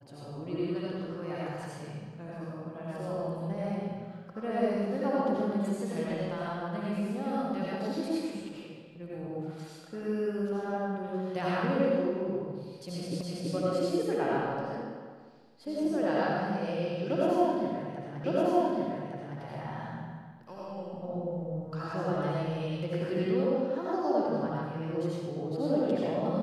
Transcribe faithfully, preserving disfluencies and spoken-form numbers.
맞아. 우리는 또 그거에 약하지. 그래서 그래서 근데 그래 우리가 보면 진짜 잘 된다. 만약에면 내가 소개시켜줄게. 그리고 그 사람도 내 아무래도 지금 지금 이번에 실습을 나갔거든. 실습을 나갔는데 유럽 사람들 말이야. 유럽 사람들 말이야. 어, 어 가서 만약에 근데 그들도 한국어를 더 많이 배우고 싶고 서로 이렇게 언어